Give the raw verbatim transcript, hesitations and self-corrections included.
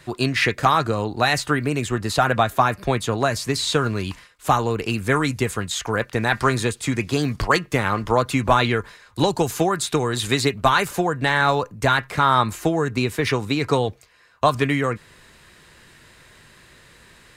in Chicago. Last three meetings were decided by five points or less. This certainly followed a very different script, and that brings us to the game breakdown brought to you by your local Ford stores. Visit buy ford now dot com. Ford, the official vehicle of the New York